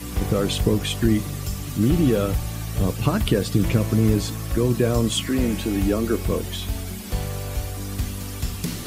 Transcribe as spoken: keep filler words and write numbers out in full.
with our Spoke Street Media uh, podcasting company is go downstream to the younger folks.